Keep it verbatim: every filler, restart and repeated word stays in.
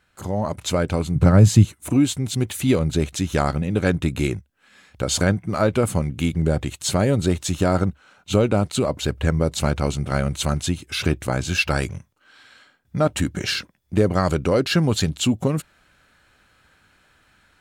Grand ab zweitausenddreißig frühestens mit vierundsechzig Jahren in Rente gehen. Das Rentenalter von gegenwärtig zweiundsechzig Jahren soll dazu ab September zweitausenddreiundzwanzig schrittweise steigen. Na typisch. Der brave Deutsche muss in Zukunft